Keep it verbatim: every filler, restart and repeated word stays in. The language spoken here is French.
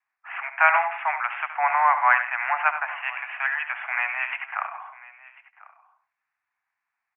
Son talent semble cependant avoir été moins apprécié que celui de son aîné Victor.